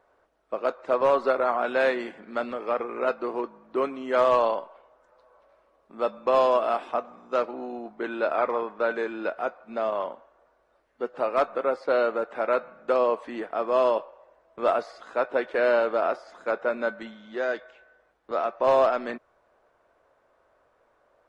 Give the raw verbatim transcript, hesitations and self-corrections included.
فقد تواضع علیه من غرده الدنیا و باع حظه بالارذل الادنی و تغدرس و تردى فی هواه و اسخطک و اسخط نبیک و اطاع من